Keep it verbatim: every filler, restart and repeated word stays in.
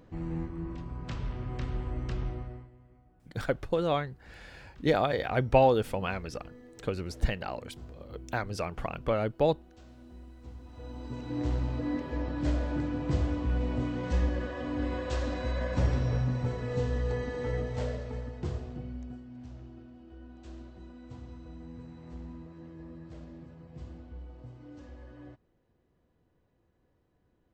I put on, yeah, I, I bought it from Amazon because it was ten dollars, uh, Amazon Prime. But I bought.